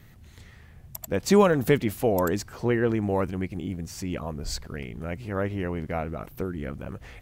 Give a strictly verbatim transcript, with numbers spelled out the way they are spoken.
That two hundred fifty-four is clearly more than we can even see on the screen. Like here, right here, we've got about thirty of them.